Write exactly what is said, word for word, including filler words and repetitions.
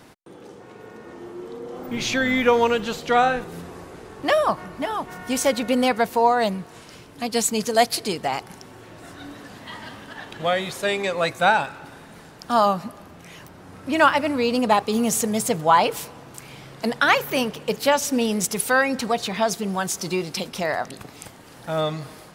You sure you don't want to just drive? No, no. You said you've been there before, and I just need to let you do that. Why are you saying it like that? Oh, you know, I've been reading about being a submissive wife, and I think it just means deferring to what your husband wants to do to take care of you. Um,